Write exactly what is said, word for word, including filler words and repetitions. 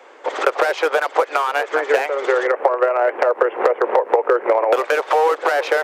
The pressure that I'm putting on it. three zero seven zero, uniform Van Nuys, tower press report, Bulkers, going away. A little bit of forward pressure.